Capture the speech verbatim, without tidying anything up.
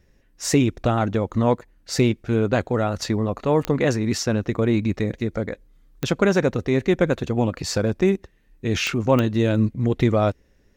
szép tárgyaknak, szép dekorációnak tartunk, ezért is szeretik a régi térképeket. És akkor ezeket a térképeket, hogyha valaki szereti, és van egy ilyen motivált